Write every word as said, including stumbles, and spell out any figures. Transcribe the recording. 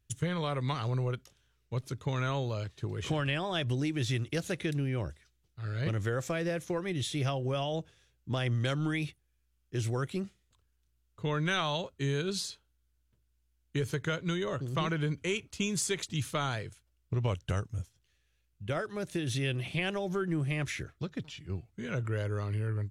He's paying a lot of money. I wonder what it, what's the Cornell uh, tuition? Cornell, I believe, is in Ithaca, New York. All right. Want to verify that for me to see how well my memory is working? Cornell is Ithaca, New York, mm-hmm. founded in eighteen sixty-five. What about Dartmouth? Dartmouth is in Hanover, New Hampshire. Look at you. We had a grad around here.